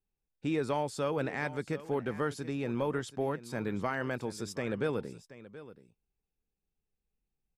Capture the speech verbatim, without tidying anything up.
He is also an advocate for diversity in motorsports and environmental sustainability.